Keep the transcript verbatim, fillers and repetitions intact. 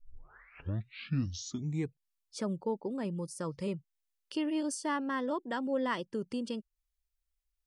triển sự nghiệp. Chồng cô cũng ngày một giàu thêm. Kirill Samalov đã mua lại từ team tranh